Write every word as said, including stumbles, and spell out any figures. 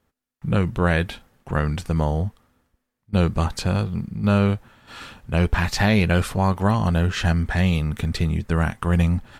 No bread, groaned the mole. No butter, no... No pâté, no foie gras, no champagne, continued the rat, grinning.